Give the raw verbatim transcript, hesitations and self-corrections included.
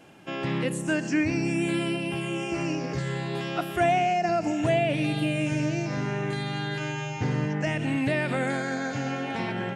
It's the dream, afraid of waking, that never